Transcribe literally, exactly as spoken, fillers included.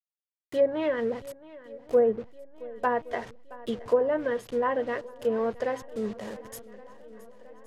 Tiene alas, cuello, patas y cola más larga que otras pintadas.